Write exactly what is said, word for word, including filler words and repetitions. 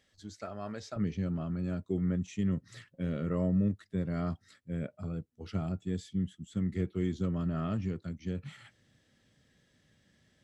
zůstáváme sami, že máme nějakou menšinu Rómů, která ale pořád je svým způsobem ghettoizovaná, že takže